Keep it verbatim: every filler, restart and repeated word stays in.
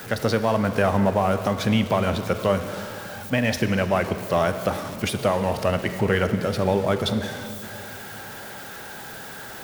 Oikeastaan se valmentajan homma vaan, että onko se niin paljon sitten toi menestyminen vaikuttaa, että pystytään unohtamaan ne pikkuriidat, mitä siellä on ollut aikaisemmin.